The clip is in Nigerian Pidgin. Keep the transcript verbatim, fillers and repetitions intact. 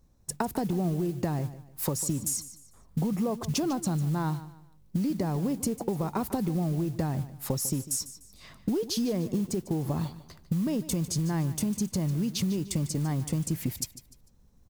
after the one wey die for seats. Goodluck Jonathan na leader wey take over after the one wey die for seats. Which year im take over? May twenty-ninth, twenty ten reach May twenty-ninth, twenty fifteen.